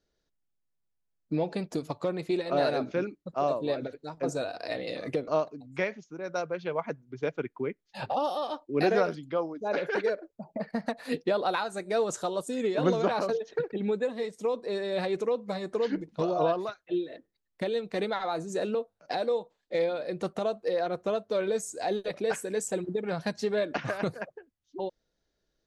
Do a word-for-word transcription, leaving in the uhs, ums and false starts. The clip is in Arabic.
ممكن تفكرني فيه لان آه انا الفيلم بحفظ اه الافلام، بس بحفظ يعني كده. اه جاي في السريع ده يا باشا، واحد بيسافر الكويت اه اه اه ونزل عشان عرفت. يتجوز. لا لا افتكر. يلا انا عاوز اتجوز، خلصيني يلا بينا عشان بالظبط. المدير هيطرد، آه، هيطرد هيطردني هو. والله. ال- كلم كريم عبد العزيز قال له الو، آه، انت اتطردت، آه، انا اتطردت ولا لسه؟ قال لك لسه لسه المدير ما خدش باله. هو